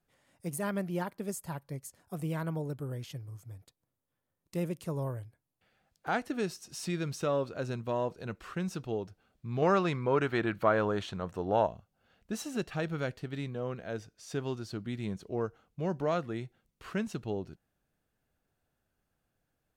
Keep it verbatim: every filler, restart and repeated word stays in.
examined the activist tactics of the animal liberation movement. David Killoran. Activists see themselves as involved in a principled, morally motivated violation of the law. This is a type of activity known as civil disobedience, or more broadly, principled.